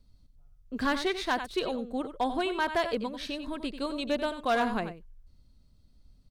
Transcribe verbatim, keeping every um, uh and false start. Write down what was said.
ঘাসের সাতটি অঙ্কুর অহোই মাতা এবং সিংহটিকেও নিবেদন করা হয়।